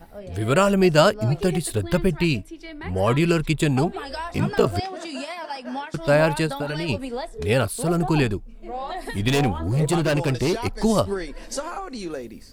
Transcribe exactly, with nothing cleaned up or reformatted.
వివరాల మీద ఇంతటి శ్రద్ధ పెట్టి మాడ్యులర్ కిచెన్ను ఇంత తయారు చేస్తారని నేను అస్సలు అనుకోలేదు. ఇది నేను ఊహించిన దానికంటే ఎక్కువ.